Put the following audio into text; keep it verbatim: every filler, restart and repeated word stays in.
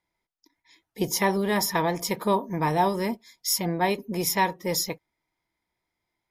Pitzadura zabaltzeko badaude zenbait gizarte sektoretan.